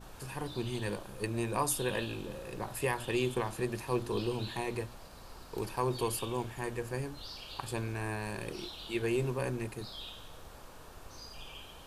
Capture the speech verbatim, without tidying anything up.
تتحرك من هنا بقى، ان القصر ال- ال- فيه عفاريت، والعفاريت بتحاول تقول لهم حاجة وتحاول توصل لهم حاجة، فاهم؟ عشان آه، يبينوا بقى ان كده.